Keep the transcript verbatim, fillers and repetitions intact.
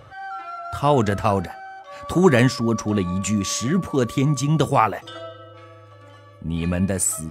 掏着掏着，突然说出了一句石破天惊的话来：“你们的死